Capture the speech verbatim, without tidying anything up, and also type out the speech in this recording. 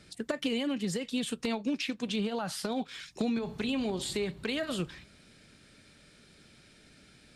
Você está querendo dizer que isso tem algum tipo de relação com o meu primo ser preso?